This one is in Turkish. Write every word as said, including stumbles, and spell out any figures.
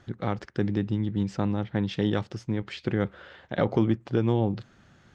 Artık tabii dediğin gibi insanlar hani şey yaftasını yapıştırıyor. E, okul bitti de ne oldu?